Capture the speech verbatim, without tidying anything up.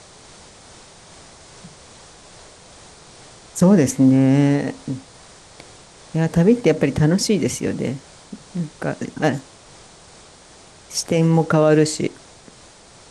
そうですね。いや、旅ってやっぱり楽しいですよね。なんか、あ、視点も変わるし。